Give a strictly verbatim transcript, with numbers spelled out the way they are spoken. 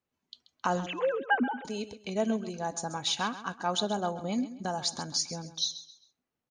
El dit eren obligats a marxar a causa de l'augment de les tensions.